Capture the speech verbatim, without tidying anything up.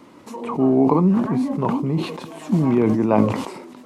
Toren ist noch nicht zu mir gelangt.